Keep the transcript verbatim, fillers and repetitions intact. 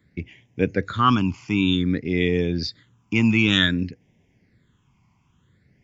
that the common theme is, in the end,